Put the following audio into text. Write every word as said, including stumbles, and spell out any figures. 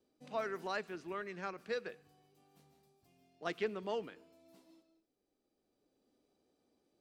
Part of life is learning how to pivot, like in the moment.